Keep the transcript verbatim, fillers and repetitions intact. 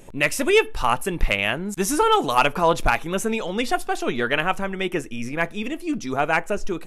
Next up, we have pots and pans. This is on a lot of college packing lists, and the only chef special you're gonna have time to make is Easy Mac, even if you do have access to a